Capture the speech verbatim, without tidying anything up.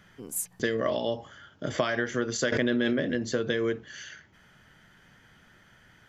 They were all uh, fighters for the Second Amendment, and so they would